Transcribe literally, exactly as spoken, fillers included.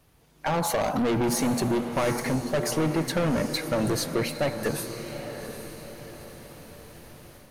Alpha may be seen to be quite complexly determined from this perspective.